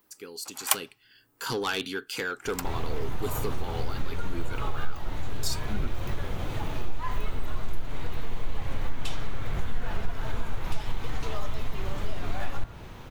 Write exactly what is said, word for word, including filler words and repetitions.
skills to just, like, collide your character model with the ball and, like, move it around. Mm.